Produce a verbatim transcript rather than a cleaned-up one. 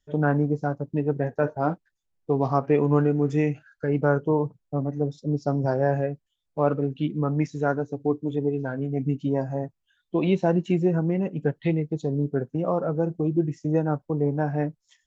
तो नानी के साथ अपने जब रहता था, तो वहाँ पे उन्होंने मुझे कई बार तो अ, मतलब सम- समझाया है। और बल्कि मम्मी से ज्यादा सपोर्ट मुझे मेरी नानी ने भी किया है। तो ये सारी चीजें हमें ना इकट्ठे लेके चलनी पड़ती है, और अगर कोई भी डिसीजन आपको लेना है